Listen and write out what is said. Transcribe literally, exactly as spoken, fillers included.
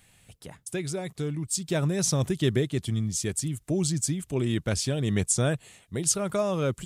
C'est exact. L'outil Carnet Santé Québec est une initiative positive pour les patients et les médecins, mais il serait encore plus